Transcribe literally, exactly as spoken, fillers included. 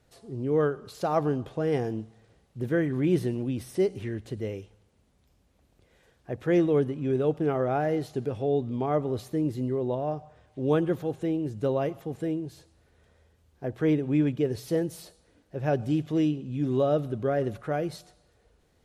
in your sovereign plan, the very reason we sit here today. I pray, Lord, that you would open our eyes to behold marvelous things in your law, wonderful things, delightful things. I pray that we would get a sense of how deeply you love the bride of Christ,